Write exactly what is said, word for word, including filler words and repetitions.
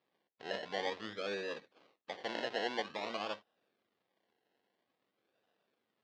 لا ده لذيذ أوي برضه. بس أنا مثلا أقول لك بقى، أنا أعرف